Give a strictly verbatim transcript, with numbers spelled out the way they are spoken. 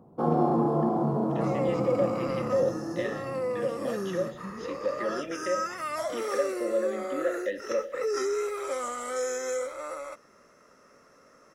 Arzobispo participó en Los Machos, Situación Límite y Franco Buenaventura, el Profe.